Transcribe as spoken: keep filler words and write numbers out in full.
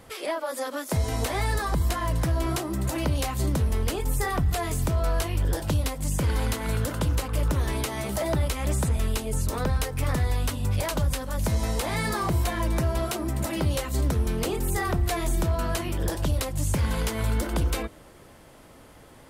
Yeah, but but when off I go, pretty afternoon, it's half past four. Looking at the skyline, looking back at my life, and I gotta say it's one of a kind. Yeah, but but when off I go, pretty afternoon, it's half past four. Looking at the skyline, looking back.